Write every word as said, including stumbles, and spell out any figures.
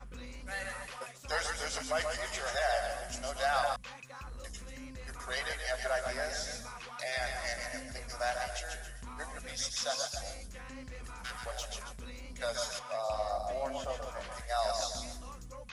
There's, there's a fight to get your head, there's no doubt. If you're creative, you have good ideas, and, and, and things of that nature, you're going to be successful. Because uh, more so than anything else,